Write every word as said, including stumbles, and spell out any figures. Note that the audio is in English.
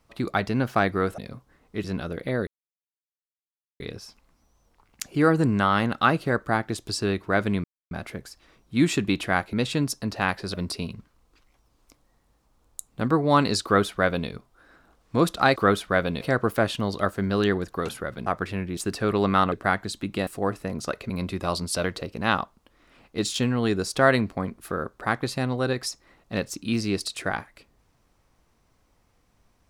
you identify growth new is in other areas. Here are the nine eye care practice-specific revenue metrics you should be tracking commissions and taxes of seventeen. Number one is gross revenue. Most eye gross revenue care professionals are familiar with gross revenue opportunities. The total amount of practice begin for things like coming in two thousand seven are taken out. It's generally the starting point for practice analytics, and it's the easiest to track.